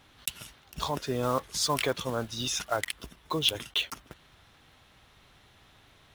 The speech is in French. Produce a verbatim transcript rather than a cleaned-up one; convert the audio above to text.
trente et un, cent quatre-vingt-dix à Caujac